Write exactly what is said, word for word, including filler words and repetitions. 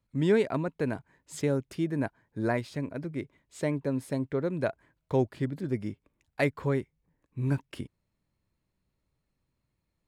ꯃꯤꯑꯣꯏ ꯑꯃꯠꯇꯅ ꯁꯦꯜ ꯊꯤꯗꯅ ꯂꯥꯏꯁꯪ ꯑꯗꯨꯒꯤ ꯁꯦꯡꯛꯇꯝ ꯁꯦꯡꯛꯇꯣꯔꯝꯗ ꯀꯧꯈꯤꯕꯗꯨꯗꯒꯤ ꯑꯩꯈꯣꯏ ꯉꯛꯈꯤ ꯫